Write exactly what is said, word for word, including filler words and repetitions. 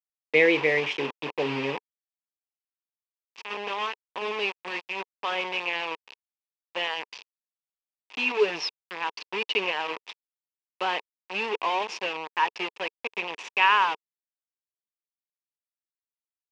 very, very few people knew. So not only were you finding out that he was perhaps reaching out, but you also had to, it's like picking a scab.